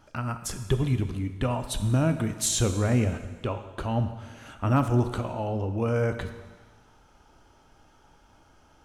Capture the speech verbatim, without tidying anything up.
at w w w dot margaret soraya dot com and have a look at all the work.